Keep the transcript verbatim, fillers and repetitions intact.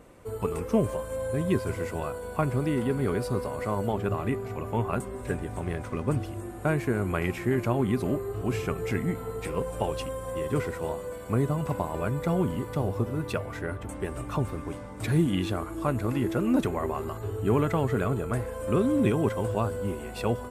不能重放。那意思是说啊，汉成帝因为有一次早上冒雪打猎受了风寒，身体方面出了问题，但是每持昭仪足，不胜治愈，则暴起。也就是说，每当他把玩昭仪赵合德的脚时，就变得亢奋不已。这一下，汉成帝真的就玩完了。有了赵氏两姐妹，轮流承欢，夜夜销魂。